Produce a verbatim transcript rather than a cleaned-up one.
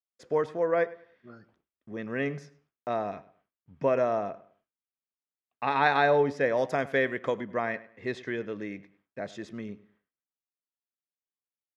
sports for, right? Right. Win rings. Uh, but uh, I, I always say all-time favorite, Kobe Bryant, history of the league. That's just me.